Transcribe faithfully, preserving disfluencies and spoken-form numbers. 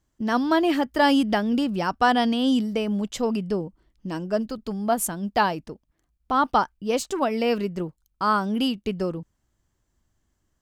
ನಮ್ಮನೆ ಹತ್ರ ಇದ್ದ್ ಅಂಗ್ಡಿ ವ್ಯಾಪಾರನೇ ಇಲ್ದೇ ಮುಚ್ಚ್‌ಹೋಗಿದ್ದು ನಂಗಂತೂ ತುಂಬಾ ಸಂಕ್ಟ ಆಯ್ತು. ಪಾಪ ಎಷ್ಟ್ ಒಳ್ಳೇವ್ರಿAli ಆ ಅಂಗ್ಡಿ ಇಟ್ಟಿದ್ದೋರು.